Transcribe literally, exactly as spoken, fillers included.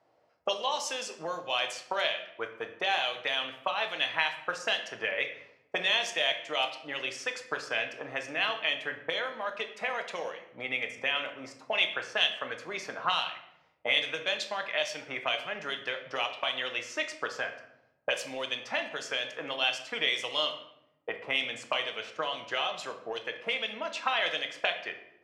The losses were widespread, with the Dow down five point five percent today. The Nasdaq dropped nearly six percent and has now entered bear market territory, meaning it's down at least twenty percent from its recent high. And the benchmark S and P five hundred dropped by nearly six percent. That's more than ten percent in the last two days alone. It came in spite of a strong jobs report that came in much higher than expected.